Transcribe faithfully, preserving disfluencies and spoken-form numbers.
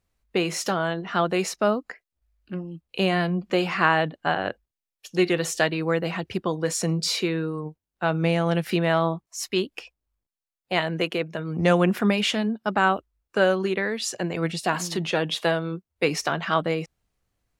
based on how they spoke. Mm. And they had a, they did a study where they had people listen to a male and a female speak, and they gave them no information about the leaders, and they were just asked mm. to judge them based on how they